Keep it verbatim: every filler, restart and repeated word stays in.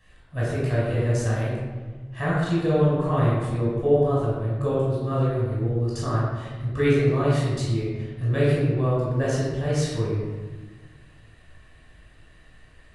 I think I hear her saying, "How could you go on crying for your poor mother when God was mothering you all the time and breathing life into you and making the world a blessed place for you?"